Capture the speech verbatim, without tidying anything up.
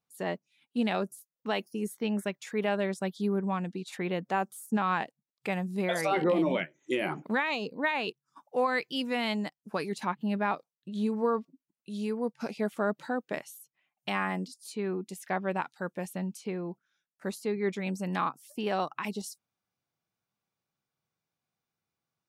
a, you know, it's like these things like treat others like you would want to be treated. That's not going to vary. That's not going in, away. Yeah. Right, right. Or even what you're talking about, you were you were put here for a purpose, and to discover that purpose and to pursue your dreams and not feel, I just